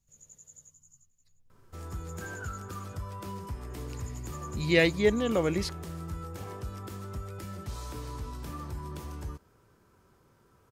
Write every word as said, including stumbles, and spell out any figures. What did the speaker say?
Y allí en el obelisco